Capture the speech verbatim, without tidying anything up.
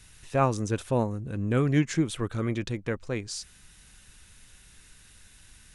Thousands had fallen, and no new troops were coming to take their place.